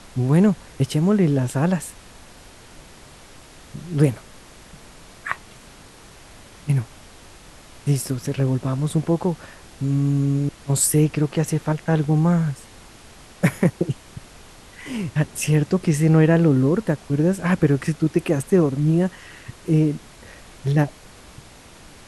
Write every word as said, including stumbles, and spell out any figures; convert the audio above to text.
Bueno, echémosle las alas. Bueno, bueno, listo, se revolvamos un poco. Mm, no sé, creo que hace falta algo más. Ah, cierto que ese no era el olor, ¿te acuerdas? Ah, pero que tú te quedaste dormida. Eh, la,